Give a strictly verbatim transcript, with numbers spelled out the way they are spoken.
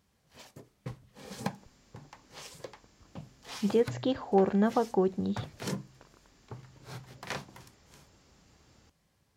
Детский хор новогодний.